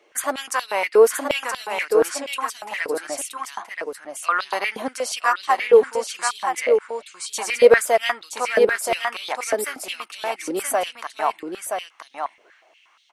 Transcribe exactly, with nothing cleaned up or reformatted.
삼행장 외에도 삼행장 외에도 실종 상태라고 전했습니다. 언론들은 현재 시각 팔 일 오후 두 시 현재 지진이 발생한 노터바이너 지역에 약 삼 센티미터의 눈이 쌓였다며